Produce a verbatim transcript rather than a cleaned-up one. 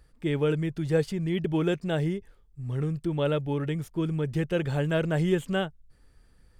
केवळ मी तुझ्याशी नीट बोलत नाही म्हणून तू मला बोर्डिंग स्कूलमध्ये तर घालणार नाहीयेस ना?